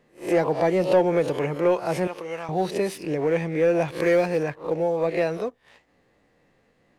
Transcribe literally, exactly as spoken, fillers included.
y acompaña en todo momento. Por ejemplo, hacen los primeros ajustes y le vuelves a enviar las pruebas de las cómo va quedando.